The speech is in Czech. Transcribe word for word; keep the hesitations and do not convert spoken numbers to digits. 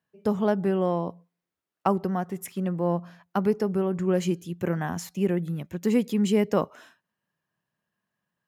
tohle bylo automatický nebo aby to bylo důležitý pro nás v té rodině. Protože tím, že je to